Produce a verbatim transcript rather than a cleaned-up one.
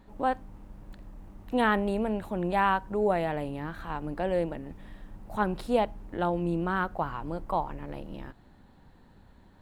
ว่างานนี้มันคนยากด้วยอะไรเงี้ยค่ะมันก็เลยเหมือนความเครียดเรามีมากกว่าเมื่อก่อนอะไรเงี้ย